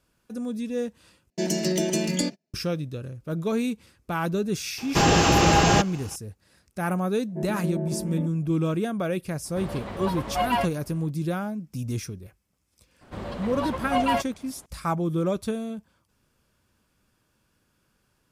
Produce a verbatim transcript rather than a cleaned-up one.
مدیر شادی داره و گاهی بعداد شش هم میرسه. درآمدهای ده یا بیست میلیون دلاری هم برای کسایی که عضو چند تا هیئت مدیرن دیده شده. مورد پنجم چک لیست تبادلات